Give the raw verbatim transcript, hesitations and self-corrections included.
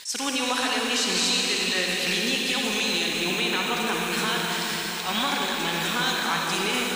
صروني وما خلونيش نمشي للكلينيك يوميا، يومين عبرنا من نهار، عمرنا من نهار عديناه